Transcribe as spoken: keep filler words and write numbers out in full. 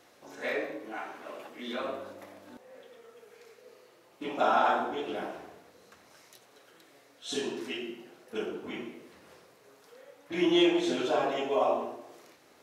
thế là lý do. Chúng ta ai cũng biết rằng sinh khí từ quý. Tuy nhiên sự ra đi của ông